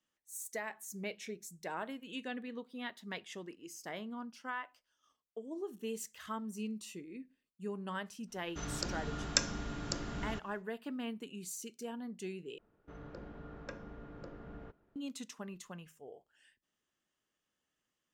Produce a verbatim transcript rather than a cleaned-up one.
stats, metrics, data that you're going to be looking at to make sure that you're staying on track. All of this comes into your ninety-day strategy. And I recommend that you sit down and do this into twenty twenty-four.